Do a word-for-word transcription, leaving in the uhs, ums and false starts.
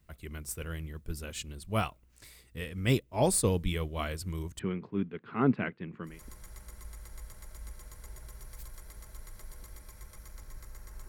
documents that are in your possession as well. It may also be a wise move to include the contact information.